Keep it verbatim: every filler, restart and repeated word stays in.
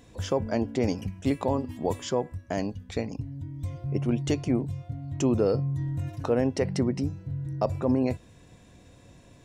workshop and training. Click on workshop and training. It will take you to the current activity, upcoming activity,